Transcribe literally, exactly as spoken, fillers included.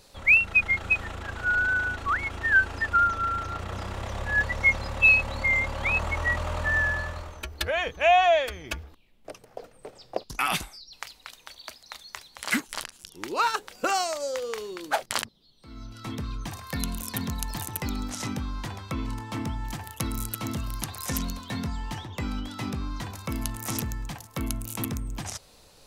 Hey, hey! Ah. Whoa!